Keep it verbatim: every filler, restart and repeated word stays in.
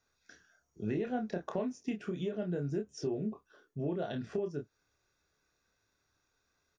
Während der konstituierenden Sitzung wurde ein Vorsitzender